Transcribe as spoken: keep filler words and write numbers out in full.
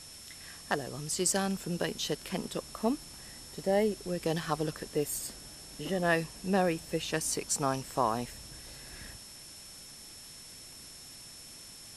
Hello, I'm Suzanne from boat shed kent dot com. Today we're going to have a look at this Jeanneau Merry Fisher six nine five.